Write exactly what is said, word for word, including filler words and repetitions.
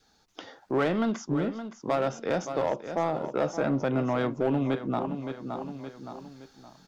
Raymond Smith war das erste Opfer, das er in seine neue Wohnung mitnahm.